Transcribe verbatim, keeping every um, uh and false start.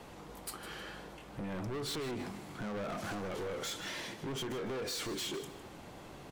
Yeah, we'll see how that how that works. You also get this, which